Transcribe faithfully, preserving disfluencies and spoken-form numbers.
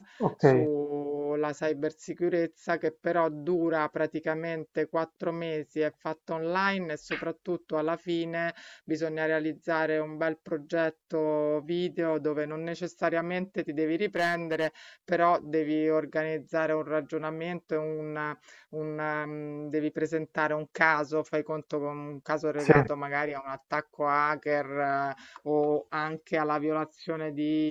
Ok, sulla cybersicurezza che però dura praticamente quattro mesi, è fatto online e soprattutto alla fine bisogna realizzare un bel progetto video dove non necessariamente ti devi riprendere, però devi organizzare un ragionamento e un, un, um, devi presentare un caso, fai conto con un caso sì, legato magari a un attacco hacker eh, o anche alla violazione di